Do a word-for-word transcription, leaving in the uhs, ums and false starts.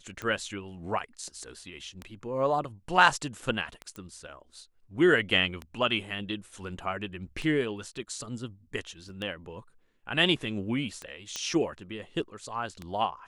Extraterrestrial Rights Association people are a lot of blasted fanatics themselves. We're a gang of bloody-handed, flint-hearted, imperialistic sons of bitches in their book, and anything we say is sure to be a Hitler-sized lie.